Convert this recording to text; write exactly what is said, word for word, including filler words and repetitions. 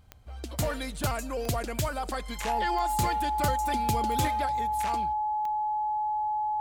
Only John know why them all a fight to come. It was twenty thirteen when me lick that hit song.